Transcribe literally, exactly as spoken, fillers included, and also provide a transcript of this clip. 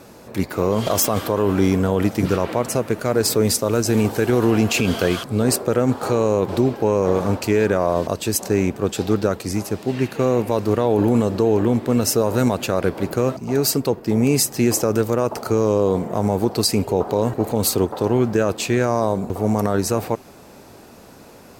aplică a sanctuarului neolitic de la Parța pe care să o instaleze în interiorul incintei. Noi sperăm că după încheierea acestei proceduri de achiziție publică va dura o lună, două luni până să avem acea replică. Eu sunt optimist, este adevărat că am avut o sincopă cu constructorul, de aceea vom analiza foarte